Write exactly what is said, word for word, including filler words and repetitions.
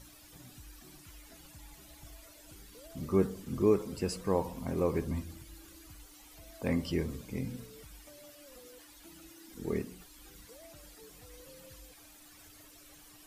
Good, good, just proc. I love it, man. Thank you. Okay. Wait.